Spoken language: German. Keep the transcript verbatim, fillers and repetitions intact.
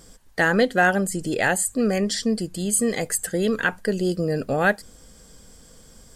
Damit waren sie die ersten Menschen, die diesen extrem abgelegenen Ort